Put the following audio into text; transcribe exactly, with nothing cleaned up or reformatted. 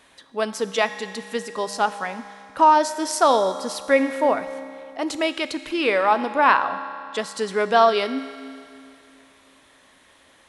when subjected to physical suffering, cause the soul to spring forth, and make it appear on the brow, just as rebellion,